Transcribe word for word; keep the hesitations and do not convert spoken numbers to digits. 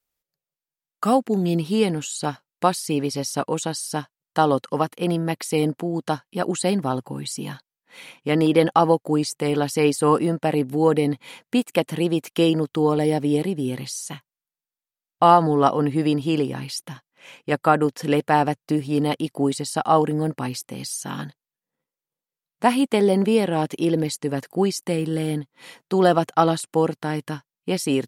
Kaupungin hienossa, passiivisessa osassa talot ovat enimmäkseen puuta ja usein valkoisia, ja niiden avokuisteilla seisoo ympäri vuoden pitkät rivit keinutuoleja vieri vieressä. Aamulla on hyvin hiljaista, ja kadut lepäävät tyhjinä ikuisessa auringonpaisteessaan. Vähitellen vieraat ilmestyvät kuisteilleen, tulevat alas portaita ja siirtyvät